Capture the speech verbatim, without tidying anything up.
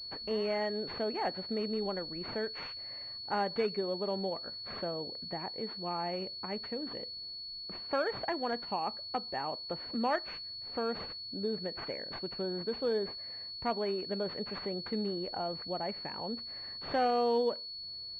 And so, yeah, it just made me want to research uh, Daegu a little more. So that is why I chose it. First, I want to talk about the March first movement stairs, which was, this was probably the most interesting to me of what I found. So